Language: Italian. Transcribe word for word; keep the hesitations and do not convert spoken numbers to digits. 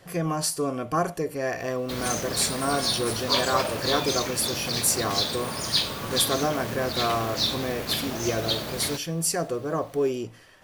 Anche Maston, parte che è un personaggio generato, creato da questo scienziato, questa donna creata come figlia da questo scienziato, però poi